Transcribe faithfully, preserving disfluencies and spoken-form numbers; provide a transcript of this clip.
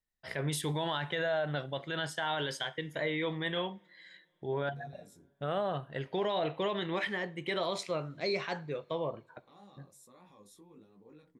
خميس وجمعة كده نخبط لنا ساعة ولا ساعتين في أي يوم منهم. و ده لازم. اه الكرة الكرة من واحنا قد كده اصلا اي حد يعتبر. اه الصراحه اصول، انا بقول لك